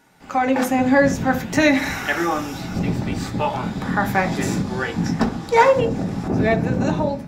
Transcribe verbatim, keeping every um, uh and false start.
Carly was saying hers is perfect too. Everyone seems to be spot on. Perfect. Which is great. Yay! So we have the, the whole